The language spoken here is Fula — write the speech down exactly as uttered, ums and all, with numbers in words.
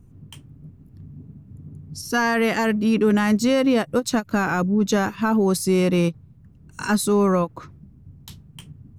Sare ardiiɗo Nigeria ɗo caka Abuja ha hosere Aso Rock.